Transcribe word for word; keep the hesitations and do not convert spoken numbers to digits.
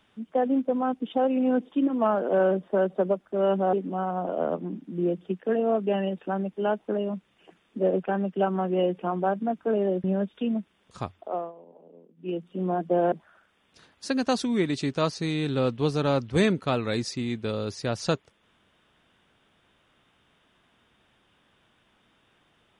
تعلیم ته ما پېښور یونیورسيټي نه ما سبق ما بي ایس سي کړی و، بیا مې اسلامک لا کړی و. د اسلامک لا ما بیا اسلام آباد نه کړی یونیورسيټي نه. ها بي ایس سي ما د څنګه تاسو ویلي چې تاسو له دوه زره دویم کال راځي د سیاست